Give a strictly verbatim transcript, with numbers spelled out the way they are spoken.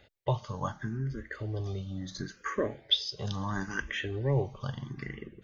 Bottle weapons are commonly used as props in live-action role-playing games.